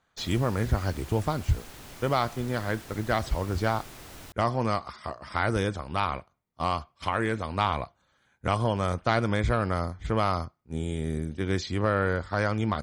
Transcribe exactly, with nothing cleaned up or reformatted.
媳妇儿没事还给做饭吃，对吧？天天还在家吵着家，然后呢，孩孩子也长大了啊，孩儿也长大了，然后呢，待着没事呢，是吧？你这个媳妇儿还让你满